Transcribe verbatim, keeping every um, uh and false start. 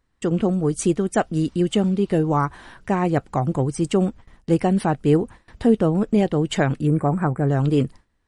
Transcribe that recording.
總統每次都執意要將呢句話加入講稿之中。里根發表推倒呢一堵牆演講後嘅兩年，